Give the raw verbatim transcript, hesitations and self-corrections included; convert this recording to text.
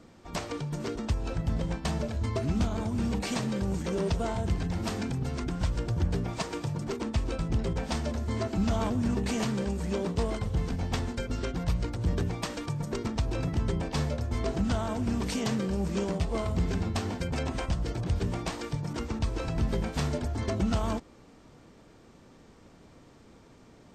Now you can move your body. Now you can move your body. Now you can move your body. Now